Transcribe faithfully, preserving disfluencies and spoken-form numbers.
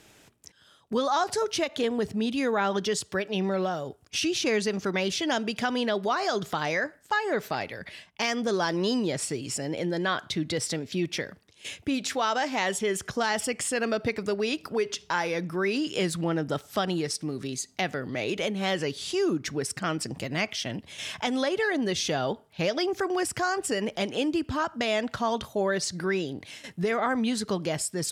We'll also check in with meteorologist Brittany Merlot. She shares information on becoming a wildfire firefighter and the La Niña season in the not-too-distant future. Pete Schwaba has his classic cinema pick of the week, which I agree is one of the funniest movies ever made and has a huge Wisconsin connection. And later in the show, hailing from Wisconsin, an indie pop band called Horace Green. There are musical guests this